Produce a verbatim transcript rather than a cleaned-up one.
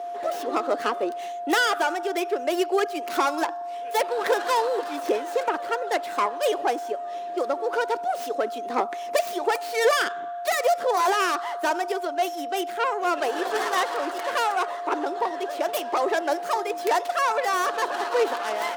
不喜欢喝咖啡，那咱们就得准备一锅菌汤了。在顾客购物之前，先把他们的肠胃唤醒。有的顾客他不喜欢菌汤，他喜欢吃辣，这就妥了。咱们就准备椅背套啊、围巾啊、手机套啊，把能包的全给包上，能套的全套上。为啥呀？